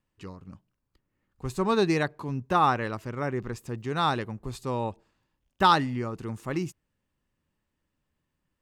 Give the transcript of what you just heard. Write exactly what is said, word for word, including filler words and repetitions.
giorno. Questo modo di raccontare la Ferrari prestagionale con questo taglio trionfalistico